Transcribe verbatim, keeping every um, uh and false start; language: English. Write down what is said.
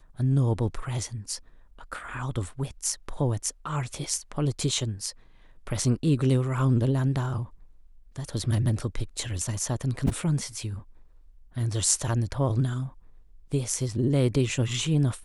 a noble presence, a crowd of wits, poets, artists, politicians, pressing eagerly round the landau. That was my mental picture as I sat and confronted you. I understand it all now. This is Lady Georgina